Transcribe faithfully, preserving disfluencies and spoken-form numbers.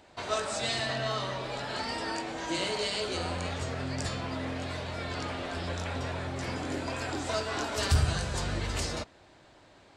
Col cielo, yeah, yeah, yeah.